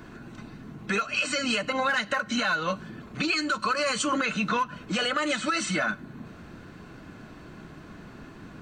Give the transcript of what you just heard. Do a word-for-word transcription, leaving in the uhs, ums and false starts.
Pero ese día tengo ganas de estar tirado viendo Corea del Sur, México y Alemania, Suecia.